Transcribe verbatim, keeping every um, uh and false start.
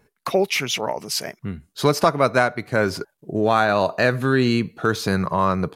cultures are all the same. Hmm. So let's talk about that, because while every person on the